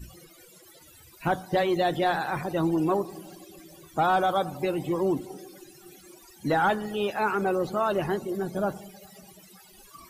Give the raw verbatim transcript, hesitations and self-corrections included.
حتى إذا جاء أحدهم الموت قال رب ارجعون لعلي أعمل صالحا فيما تركت